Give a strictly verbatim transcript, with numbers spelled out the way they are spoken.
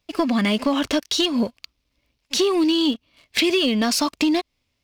को भनाइको अर्थ के हो? के उनी फेरि हिँड्न सक्दिन?